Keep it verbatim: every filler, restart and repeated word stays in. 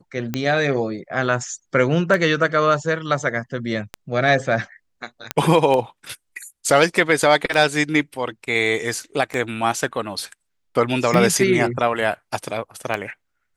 que el día de hoy, a las preguntas que yo te acabo de hacer, las sacaste bien. Buena esa. Oh, ¿sabes que pensaba que era Sydney porque es la que más se conoce? Todo el mundo habla Sí, de Sydney, sí, Australia, Astra- Australia.